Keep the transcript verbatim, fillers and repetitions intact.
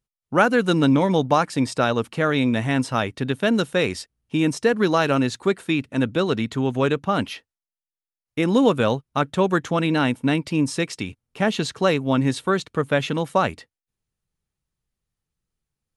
Rather than the normal boxing style of carrying the hands high to defend the face, he instead relied on his quick feet and ability to avoid a punch. In Louisville, October twenty-ninth, nineteen sixty, Cassius Clay won his first professional fight.